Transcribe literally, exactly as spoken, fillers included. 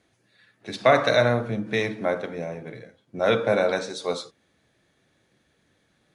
Despite the arrow of impaired motor behavior, no paralysis was observed.